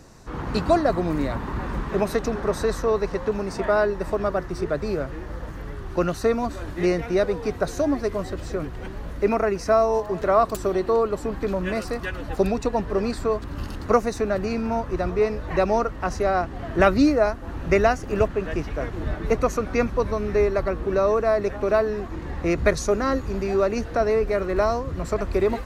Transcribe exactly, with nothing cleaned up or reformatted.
y con la comunidad. Hemos hecho un proceso de gestión municipal de forma participativa. Conocemos la identidad penquista, somos de Concepción. Hemos realizado un trabajo, sobre todo en los últimos meses, con mucho compromiso, profesionalismo y también de amor hacia la vida de las y los penquistas. Estos son tiempos donde la calculadora electoral eh, personal, individualista, debe quedar de lado. Nosotros queremos